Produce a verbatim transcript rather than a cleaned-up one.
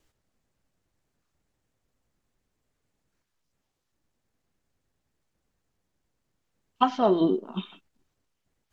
حصل.